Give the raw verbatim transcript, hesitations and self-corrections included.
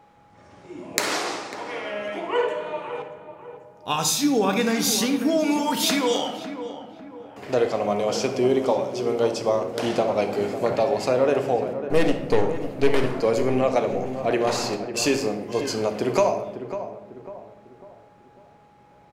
足を上げない新フォームを披露。誰かの真似をしてというよりかは自分が一番いい球がいくバッターが抑えられるフォーム、メリットデメリットは自分の中でもありますし、シーズンどっちになってるかは